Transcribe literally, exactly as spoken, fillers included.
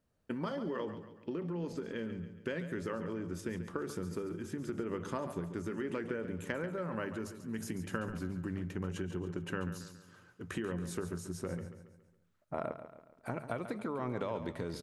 In my world, liberals and bankers aren't really the same person, so it seems a bit of a conflict. Does it read like that in Canada, or am I just mixing terms and bringing too much into what the terms appear on the surface to say? Uh, I don't think you're wrong at all, because